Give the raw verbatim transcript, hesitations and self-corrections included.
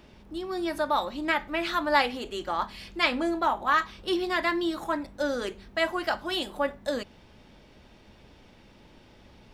นี่มึงยังจะบอกว่าพี่นัทไม่ทำอะไรผิดอีกเหรอไหนมึงบอกว่าอีพี่นัทมีคนอื่นไปคุยกับผู้หญิงคนอื่น